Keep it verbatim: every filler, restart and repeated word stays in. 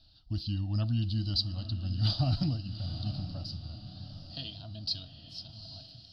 with you. Whenever you do this, we like to bring you on and let you kind of decompress a bit. Hey, I'm into it. So.